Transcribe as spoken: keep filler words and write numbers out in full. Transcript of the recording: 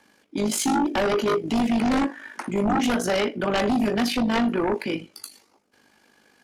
Il signe avec les Devils du New Jersey dans la Ligue nationale de hockey.